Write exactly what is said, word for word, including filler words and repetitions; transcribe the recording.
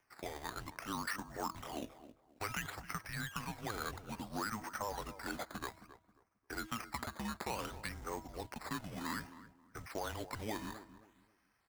Following the parish of Martinhoe, renting for fifty acres of land with a right of common attached to them, and at this particular time, being now the month of February, and fine open weather,